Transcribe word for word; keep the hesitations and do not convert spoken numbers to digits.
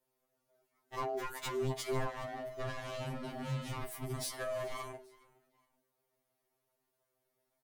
for this area.